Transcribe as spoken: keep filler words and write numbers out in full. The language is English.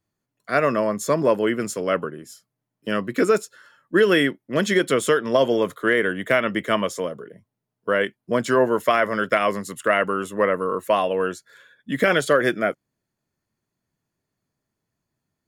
I don't know, on some level, even celebrities, you know, because that's really, once you get to a certain level of creator, you kind of become a celebrity, right? Once you're over five hundred thousand subscribers, whatever, or followers, you kind of start hitting that